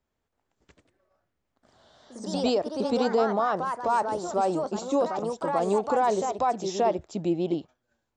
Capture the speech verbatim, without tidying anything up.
Сбер, ты передай маме, папе своим и сестрам, чтобы они украли с пати шарик тебе вели.